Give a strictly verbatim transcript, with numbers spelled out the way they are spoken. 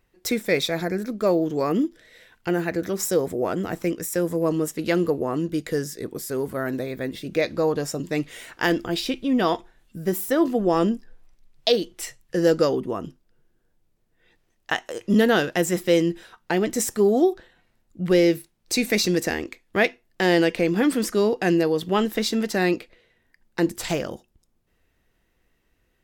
two fish. I had a little gold one and I had a little silver one. I think the silver one was the younger one because it was silver and they eventually get gold or something. And I shit you not, the silver one ate the gold one. Uh, no, no, as if in, I went to school with two fish in the tank, right? And I came home from school and there was one fish in the tank and a tail.